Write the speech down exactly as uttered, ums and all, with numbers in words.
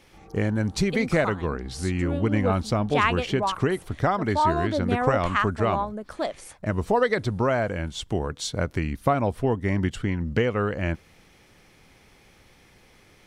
And in T V Inclined, categories, the winning ensembles were Schitt's Creek for comedy series and The Crown for drama. And before we get to Brad and sports, at the Final Four game between Baylor and